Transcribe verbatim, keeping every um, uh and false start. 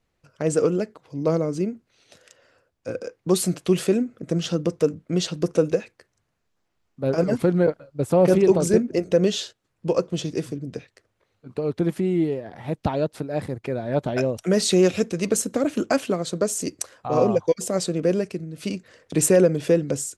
عايز اقول لك والله العظيم. آه، بص انت طول فيلم انت مش هتبطل مش هتبطل ضحك. ب- انا وفيلم بس هو كاد في، انت قلت اجزم لي، انت مش بقك مش هيتقفل من الضحك. انت قلت لي في حته عياط في الاخر كده، عياط عياط. ماشي، هي الحته دي بس انت عارف القفله عشان بس. وهقول لك اه. هو بس عشان يبين لك ان في رساله من الفيلم بس.